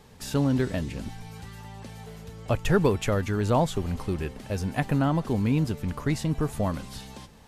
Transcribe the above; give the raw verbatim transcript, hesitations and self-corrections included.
cylinder engine. A turbocharger is also included as an economical means of increasing performance.